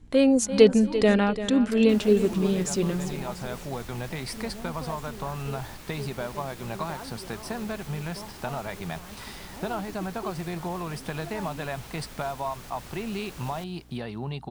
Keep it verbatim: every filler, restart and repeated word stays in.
Things didn't turn out too brilliantly with me, as you know. kuuekümne teist keskpäevasaadet on teisipäev kahekümne kaheksas detsember, millest täna räägime. Täna heidame tagasi veel olulistele teemadele keskpäeva aprilli, mai ja juunikuu.